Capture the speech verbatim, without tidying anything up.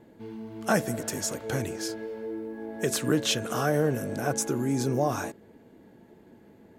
I think it tastes like pennies. It's rich in iron, and that's the reason why.